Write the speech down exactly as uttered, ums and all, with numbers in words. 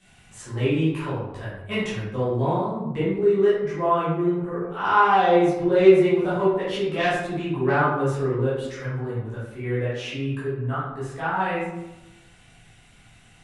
Slady Cullerton entered the long, dimly lit drawing-room, her eyes blazing with a hope that she guessed to be groundless, her lips trembling with a fear that she could not disguise.